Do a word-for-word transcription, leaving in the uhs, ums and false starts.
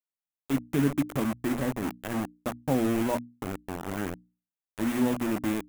it's going to become too heavy, and the whole lot's going to fall around, and you are going to be